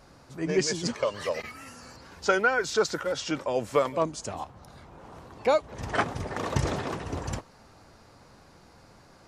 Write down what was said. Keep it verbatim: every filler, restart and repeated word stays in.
The ignition, the ignition comes on. So now it's just a question of... Um, Bump start. Go!